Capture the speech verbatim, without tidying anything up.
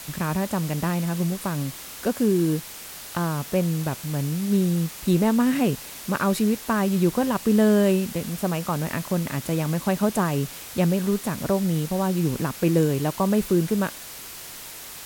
คราวถ้าจำกันได้นะคะคุณผู้ฟังก็คืออ่าเป็นแบบเหมือนมีผีแม่ไม้มาเอาชีวิตไปอยู่ๆก็หลับไปเลยสมัยก่อนเนี่ยคนอาจจะยังไม่ค่อยเข้าใจยังไม่รู้จักโรคนี้เพราะว่าอยู่ๆหลับไปเลยแล้วก็ไม่ฟื้นขึ้นมา